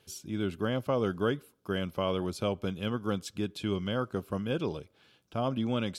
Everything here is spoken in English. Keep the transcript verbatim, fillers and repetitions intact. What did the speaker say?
Either his grandfather or great-grandfather was helping immigrants get to America from Italy. Tom, do you want to